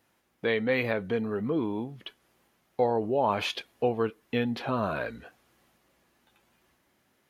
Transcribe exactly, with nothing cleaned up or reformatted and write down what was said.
They may have been removed or washed over in time.